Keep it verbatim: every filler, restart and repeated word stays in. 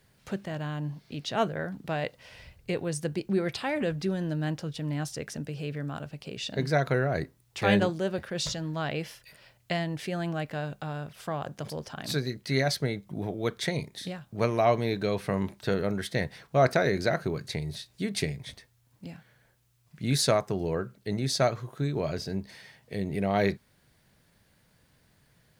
put that on each other, but it was the we were tired of doing the mental gymnastics and behavior modification. Exactly right. Trying and, to live a Christian life and feeling like a, a fraud the whole time. So do you ask me what changed? Yeah. What allowed me to go from to understand? Well, I'll tell you exactly what changed. You changed. Yeah. You sought the Lord and you saw who he was, and and you know I.